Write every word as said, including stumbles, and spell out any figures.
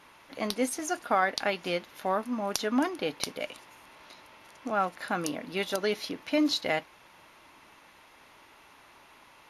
And this is a card I did for Mojo Monday today. Well, come here. Usually if you pinch that,